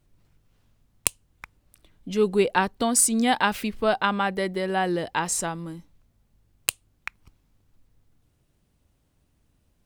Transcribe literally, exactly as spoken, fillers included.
Dzogoe atɔ̃ si nye afi ƒe amadede la le asame.